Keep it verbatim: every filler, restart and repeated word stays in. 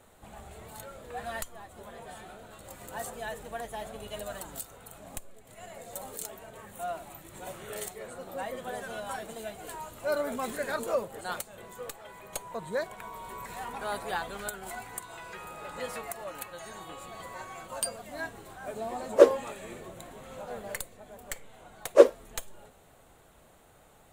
आज के आज के बड़े साइज के निकले बड़े से हां लाइट बड़े से अगले गाइस ए रवि माछ कर दो ना तो जे तो आज के आगे में ये सब को तो दिन बेसी